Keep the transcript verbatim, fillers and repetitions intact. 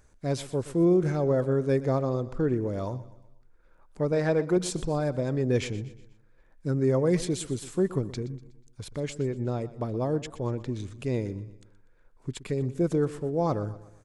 As for food, however, they got on pretty well, for they had a good supply of ammunition, and the oasis was frequented, especially at night, by large quantities of game, which came thither for water.